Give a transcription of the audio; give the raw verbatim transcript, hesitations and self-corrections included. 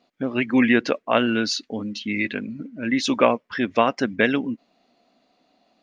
Er regulierte alles und jeden. Er ließ sogar private Bälle und